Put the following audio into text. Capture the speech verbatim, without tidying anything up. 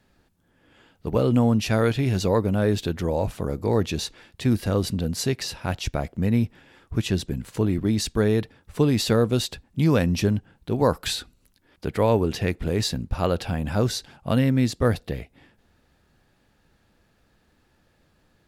The well-known charity has organised a draw for a gorgeous two thousand six hatchback Mini, which has been fully resprayed, fully serviced, new engine, the works. The draw will take place in Palatine House on Amy's birthday.